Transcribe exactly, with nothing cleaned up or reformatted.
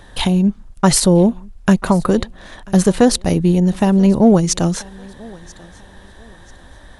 came, I saw, I conquered, as the first baby in the family always does.